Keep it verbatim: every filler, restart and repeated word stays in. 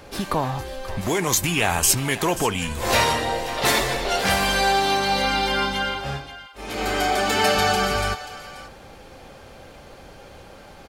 México. Buenos días, Metrópoli.